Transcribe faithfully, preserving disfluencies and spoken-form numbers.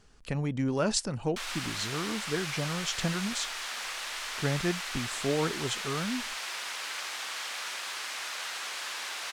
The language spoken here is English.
Can we do less than hope to deserve their generous tenderness, granted before it was earned?